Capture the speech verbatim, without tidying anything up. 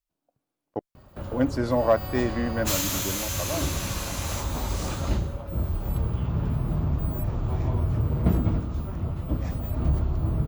Pour une saison ratée, lui-même individuellement, ça va.